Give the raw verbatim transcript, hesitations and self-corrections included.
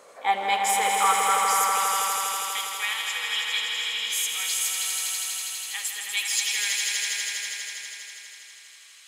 and mix it on low speed, and gradually increase our speed as the mixture